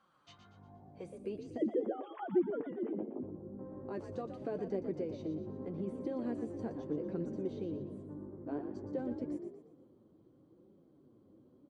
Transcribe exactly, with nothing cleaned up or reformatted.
His speech said, I've stopped further degradation, and he still has his touch when it comes to machines. But don't expect...